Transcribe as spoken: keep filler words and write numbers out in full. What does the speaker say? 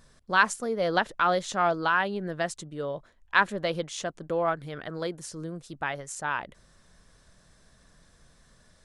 Lastly, they left Ali Shar lying in the vestibule after they had shut the door on him and laid the saloon key by his side.